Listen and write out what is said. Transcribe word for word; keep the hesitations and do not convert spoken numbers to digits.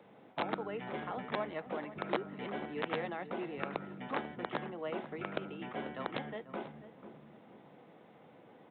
All the way from California for an exclusive interview here in our studio. Plus, we're giving away free C Ds, so don't miss it.